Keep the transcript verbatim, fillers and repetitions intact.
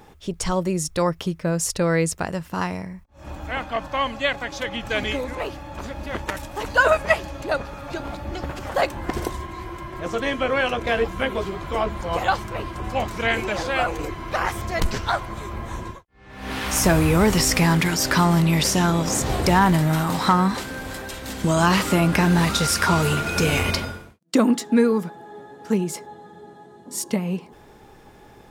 He'd tell these dorky ghost stories by the fire. Elkaptam, gyertek segíteni! Let go of me! No, no, no, let go! Ez az ember olyan akár egy megadott karddal! Get off me! Fogd rendesen! Bastard! So you're the scoundrels calling yourselves Dynamo, huh? Well, I think I might just call you dead. Don't move. Please. Stay.